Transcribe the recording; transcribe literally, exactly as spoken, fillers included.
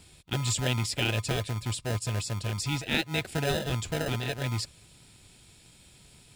I'm just Randy Scott. I talk to him through SportsCenter sometimes. He's at Nick Friedel on Twitter. I'm at Randy Scott.